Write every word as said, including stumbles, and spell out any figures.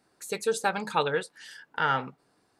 six or seven colors. Um,